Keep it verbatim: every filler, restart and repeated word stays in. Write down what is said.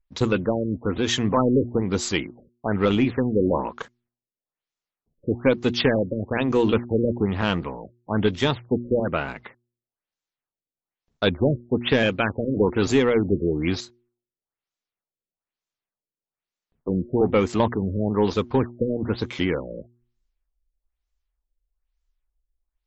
to the down position by lifting the seat and releasing the lock. To set the chair back angle, lift the locking handle and adjust the chair back. Adjust the chair back angle to zero degrees. Ensure both locking handles are pushed down to secure.